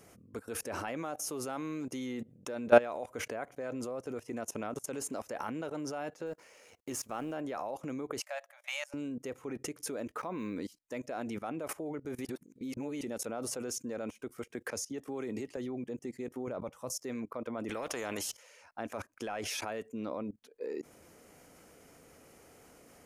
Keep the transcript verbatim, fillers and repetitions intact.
Begriff der Heimat zusammen, die dann da ja auch gestärkt werden sollte durch die Nationalsozialisten. Auf der anderen Seite ist Wandern ja auch eine Möglichkeit gewesen, der Politik zu entkommen. Ich denke da an die Wandervogelbewegung, wie nur die Nationalsozialisten ja dann Stück für Stück kassiert wurde, in die Hitlerjugend integriert wurde, aber trotzdem konnte man die Leute ja nicht einfach gleich schalten und äh,